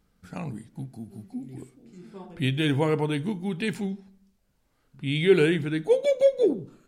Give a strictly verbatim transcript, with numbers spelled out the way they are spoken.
Jean-Louis, coucou, coucou. Puis des fois, il répondait coucou, t'es fou. Puis il gueulait, il faisait coucou, coucou.